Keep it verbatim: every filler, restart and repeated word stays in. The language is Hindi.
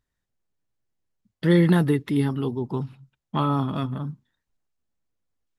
प्रेरणा देती है हम लोगों को। हाँ हाँ हाँ।